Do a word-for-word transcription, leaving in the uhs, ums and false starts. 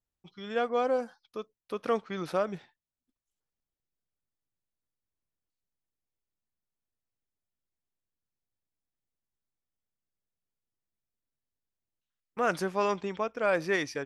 Tranquilo, e agora tô, tô tranquilo, sabe? Mano, você falou um tempo atrás, e aí, você